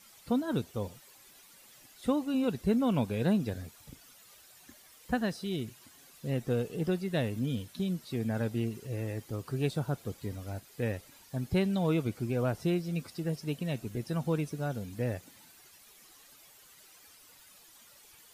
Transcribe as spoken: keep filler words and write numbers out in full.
となると、将軍より天皇の方が偉いんじゃないかと。ただし、えっと、江戸時代に近中並び、えっと、公家諸法度っていうのがあって、あの天皇及び公家は政治に口出しできないという別の法律があるんで、